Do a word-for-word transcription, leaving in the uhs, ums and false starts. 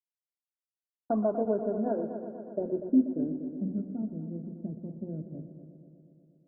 Her mother was a nurse, then a teacher, and her father was a psychotherapist.